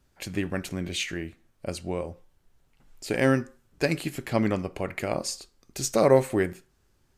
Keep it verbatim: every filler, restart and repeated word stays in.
to the rental industry as well. So Aaron, thank you for coming on the podcast. To start off with,